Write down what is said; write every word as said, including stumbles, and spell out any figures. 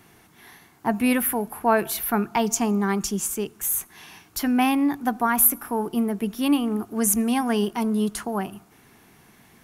A beautiful quote from eighteen ninety-six. To men, the bicycle in the beginning was merely a new toy.